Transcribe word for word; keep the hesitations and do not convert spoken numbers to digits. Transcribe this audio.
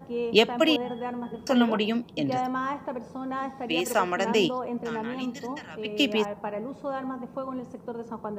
எப்படி சொல்ல முடியும் என்று பேச மடந்தை தான் அணிந்திருந்த ரவிக்கை பேச